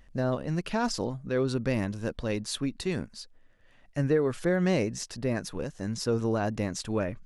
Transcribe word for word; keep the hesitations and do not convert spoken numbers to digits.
Now in the castle there was a band that played sweet tunes, and there were fair maids to dance with, and so the lad danced away.